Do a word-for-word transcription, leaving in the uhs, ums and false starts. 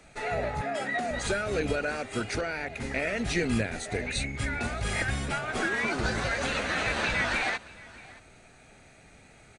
Sally went out for track and gymnastics.